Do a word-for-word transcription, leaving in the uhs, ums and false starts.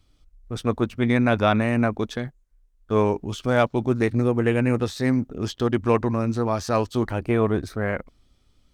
उसमें कुछ भी नहीं है, ना गाने हैं ना कुछ है, तो उसमें आपको कुछ देखने को मिलेगा नहीं। वो तो सेम स्टोरी प्लॉट उन्होंने से वहाँ साउथ से उठा के और इसमें